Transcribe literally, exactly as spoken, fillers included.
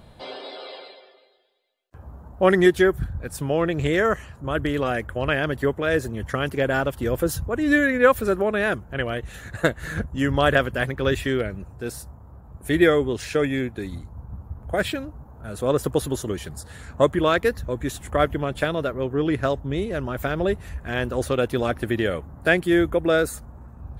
Morning YouTube, it's morning here. It might be like one A M at your place and you're trying to get out of the office. What are you doing in the office at one A M? Anyway, you might have a technical issue and this video will show you the question as well as the possible solutions. Hope you like it, hope you subscribe to my channel. That will really help me and my family, and also that you like the video. Thank you, God bless.